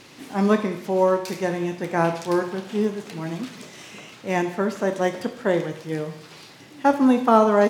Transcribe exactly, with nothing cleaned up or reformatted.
I'm looking forward to getting into God's Word with you this morning. And first, I'd like to pray with you. Heavenly Father, I